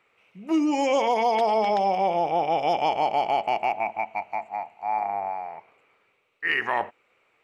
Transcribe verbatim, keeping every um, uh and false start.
Evil